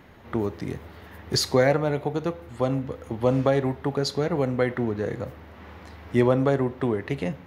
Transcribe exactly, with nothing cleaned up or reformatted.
To होती है। Square में रखोगे तो one one by root two का स्क्वायर वन बाई टू हो जाएगा, ये वन बाई रूट टू है, ठीक है।